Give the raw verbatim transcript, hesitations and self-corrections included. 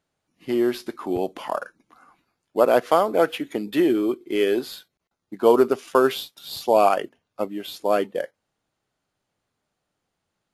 here's the cool part. What I found out you can do is you go to the first slide of your slide deck.